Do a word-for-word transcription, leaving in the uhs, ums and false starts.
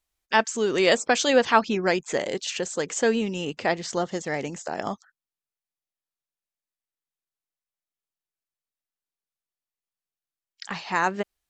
Absolutely, especially with how he writes it. It's just like so unique. I just love his writing style. I haven't.